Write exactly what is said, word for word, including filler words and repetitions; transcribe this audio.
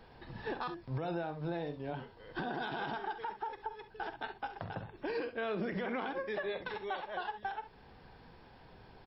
Brother, I'm playing, yeah. That was a good one.